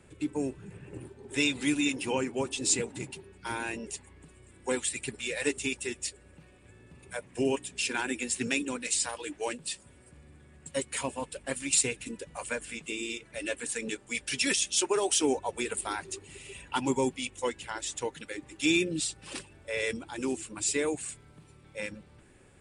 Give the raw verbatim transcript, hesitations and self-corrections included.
people, they really enjoy watching Celtic, and whilst they can be irritated at board shenanigans they might not necessarily want, it covered every second of every day and everything that we produce. So we're also aware of that, and we will be podcasts talking about the games. Um, I know for myself, um,